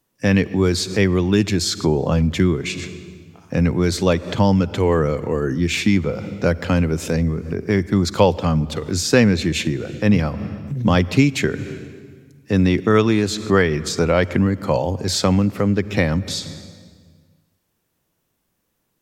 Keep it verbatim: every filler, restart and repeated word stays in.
And it was a religious school. I'm Jewish. And it was like Talmud Torah or yeshiva, that kind of a thing. It was called Talmud Torah. It's the same as yeshiva. Anyhow, my teacher in the earliest grades that I can recall is someone from the camps